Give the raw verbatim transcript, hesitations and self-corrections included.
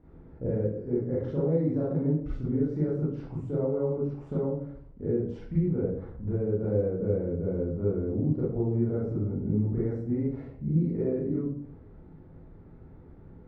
Uh, a questão é exatamente perceber se essa discussão é uma discussão uh, despida da, da, da, da, da luta pela liderança no P S D e uh, eu